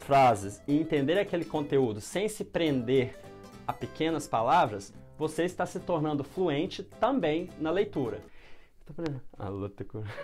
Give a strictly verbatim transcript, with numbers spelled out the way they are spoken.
frases e entender aquele conteúdo sem se prender a pequenas palavras, você está se tornando fluente também na leitura. A luta